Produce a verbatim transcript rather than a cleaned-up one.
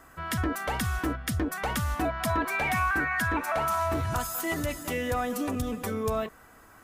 असल के यही दुआ